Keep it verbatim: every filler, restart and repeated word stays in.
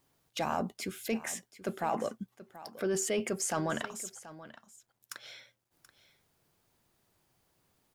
job to fix job to the, fix problem, the problem for the sake of someone else. Of someone else.